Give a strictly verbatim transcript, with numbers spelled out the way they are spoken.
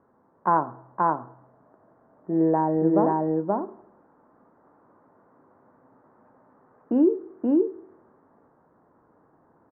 A, A, l'alba, l'alba. I, I,